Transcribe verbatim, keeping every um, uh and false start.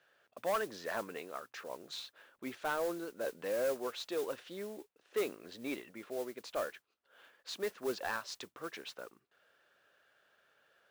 Upon examining our trunks, we found that there were still a few things needed before we could start. Smith was asked to purchase them.